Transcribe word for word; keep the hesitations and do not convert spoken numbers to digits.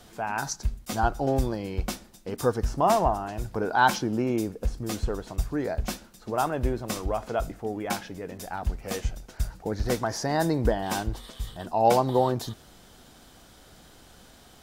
fast, not only a perfect smile line, but it actually leave a smooth surface on the free edge. So what I'm going to do is I'm going to rough it up before we actually get into application. I'm going to take my sanding band, and all I'm going to